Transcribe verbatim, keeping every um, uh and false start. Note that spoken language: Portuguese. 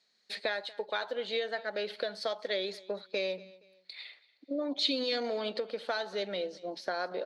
ficar, tipo, quatro dias, acabei ficando só três, porque não tinha muito o que fazer mesmo, sabe?